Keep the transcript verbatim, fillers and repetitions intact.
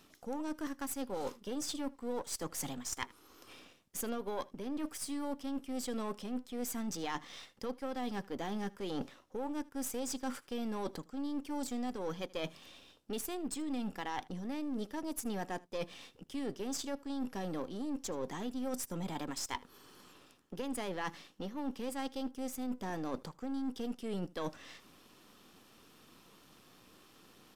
工学博士号原子力を取得されました。その後、電力中央研究所の研究参事や東京大学大学院法学政治学系の特任教授などを経て、にせんじゅうねんからよねんにかげつにわたって旧原子力委員会の委員長代理を務められました。現在は日本経済研究センターの特任研究員と